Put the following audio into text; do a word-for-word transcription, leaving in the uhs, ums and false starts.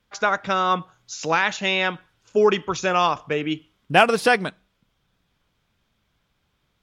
dot com slash ham, forty percent off, baby. Now to the segment.